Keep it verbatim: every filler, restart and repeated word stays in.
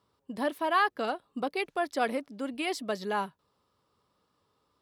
धड़फड़ा कऽ बकेट पर चढ़ैत दुर्गेश बजलाह।